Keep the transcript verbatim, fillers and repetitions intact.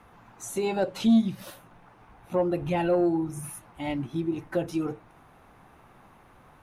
Save a thief from the gallows, and he will cut your